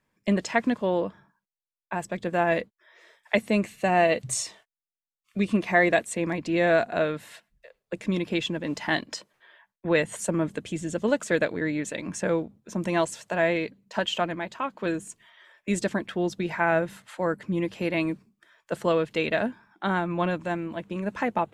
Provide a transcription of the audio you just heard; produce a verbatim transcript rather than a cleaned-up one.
in the technical aspect of that, I think that we can carry that same idea of like communication of intent with some of the pieces of Elixir that we were using. So something else that I touched on in my talk was these different tools we have for communicating the flow of data. Um, one of them like being the pipe op